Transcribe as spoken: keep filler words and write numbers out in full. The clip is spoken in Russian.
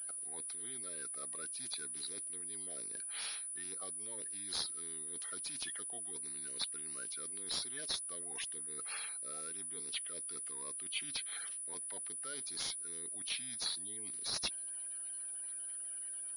Вот вы на это обратите обязательно внимание. И одно из, вот хотите, как угодно меня воспринимайте, одно из средств того, чтобы ребеночка от этого отучить, вот попытайтесь учить с ним